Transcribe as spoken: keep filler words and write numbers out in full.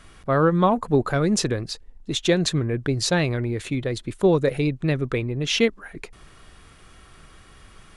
By a remarkable coincidence, this gentleman had been saying only a few days before that he had never been in a shipwreck.